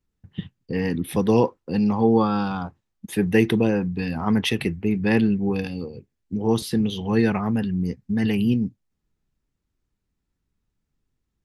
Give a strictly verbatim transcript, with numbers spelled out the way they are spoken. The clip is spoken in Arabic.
الفضاء، ان هو في بدايته بقى بعمل شركة باي بال، و- وهو السن صغير عمل م- ملايين.